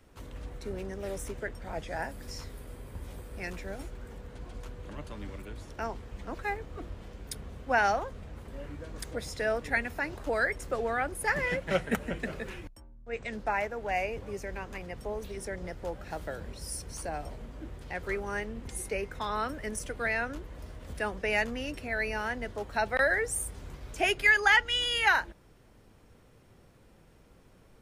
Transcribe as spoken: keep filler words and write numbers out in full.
Doing a little secret project. Andrew? I'm not telling you what it is. Oh, okay. Well, we're still trying to find quartz, but we're on set. Wait, and by the way, these are not my nipples. These are nipple covers. So everyone stay calm. Instagram, don't ban me. Carry on. Nipple covers. Take your Lemmy!